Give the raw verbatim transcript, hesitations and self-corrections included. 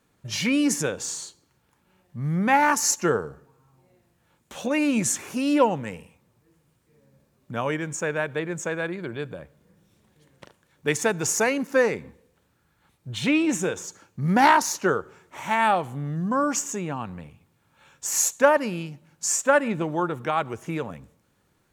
Jesus, Master, please heal me. No, he didn't say that. They didn't say that either, did they? They said the same thing. Jesus, Master, have mercy on me. Study, study the Word of God with healing.